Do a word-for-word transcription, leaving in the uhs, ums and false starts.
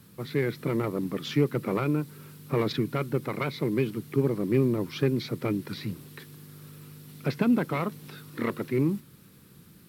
Va ser estrenada en versió catalana a la ciutat de Terrassa el mes d'octubre de mil nou-cents setanta-cinc. Estem d'acord, repetim,